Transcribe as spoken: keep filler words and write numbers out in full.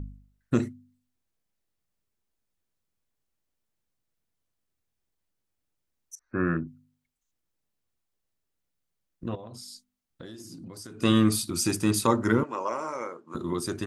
Hum. Nossa. Aí você tem, vocês têm só grama lá? Você tem